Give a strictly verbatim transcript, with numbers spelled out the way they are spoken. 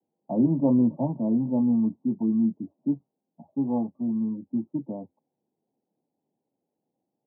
аян замын цанх аян замын мөчийн буйны дэвших асыг ордгийн үдшид байв.